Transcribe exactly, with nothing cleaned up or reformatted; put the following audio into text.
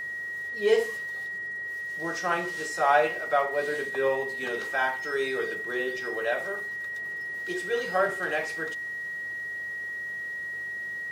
if we're trying to decide about whether to build, you know, the factory or the bridge or whatever, it's really hard for an expert